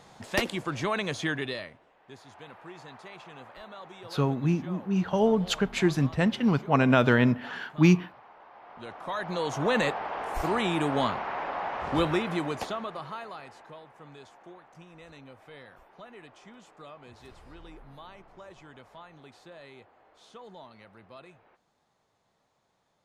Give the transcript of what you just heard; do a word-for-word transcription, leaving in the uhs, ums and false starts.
Thank you for joining us here today. This has been a presentation of M L B. So we we hold scriptures in tension with one another, and we. The Cardinals win it three to one. We'll leave you with some of the highlights called from this fourteen inning affair. Plenty to choose from, as it's really my pleasure to finally say so long, everybody.